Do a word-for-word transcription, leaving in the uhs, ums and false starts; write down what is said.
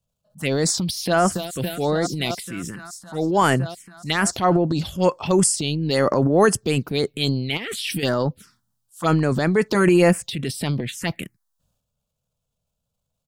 there is some stuff before next season. For one, NASCAR will be ho- hosting their awards banquet in Nashville from November thirtieth to December second.